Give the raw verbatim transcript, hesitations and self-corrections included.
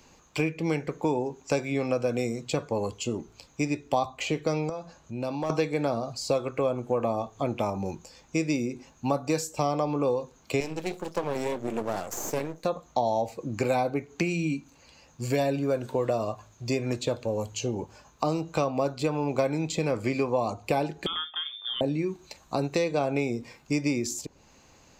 ట్రీట్మెంట్కు తగి ఉన్నదని చెప్పవచ్చు. ఇది పాక్షికంగా నమ్మదగిన సగటు అని కూడా అంటాము. ఇది మధ్యస్థానంలో కేంద్రీకృతమయ్యే విలువ, సెంటర్ ఆఫ్ గ్రావిటీ వాల్యూ అని కూడా దీనిని చెప్పవచ్చు. అంక మధ్యమం గణించిన విలువ, క్యాలిక్యులేట్ వాల్యూ. అంతేగాని ఇది